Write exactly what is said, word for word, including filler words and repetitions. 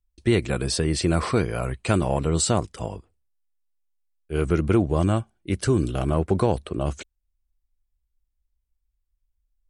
speglade sig i sina sjöar, kanaler och salthav. Över broarna, i tunnlarna och på gatorna